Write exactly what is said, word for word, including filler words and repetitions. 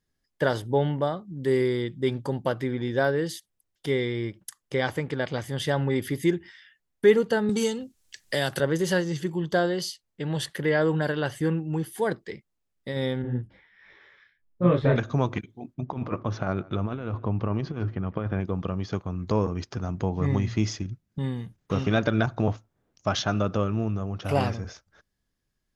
tras bomba de, de incompatibilidades que, que hacen que la relación sea muy difícil, pero también eh, a través de esas dificultades hemos creado una relación muy fuerte. Em, No, o sea, Es como que un, un compro- o sea, lo malo de los compromisos es que no puedes tener compromiso con todo, ¿viste? Tampoco, es muy mm, difícil. mm, Pero al final terminás como fallando a todo el mundo muchas claro, veces.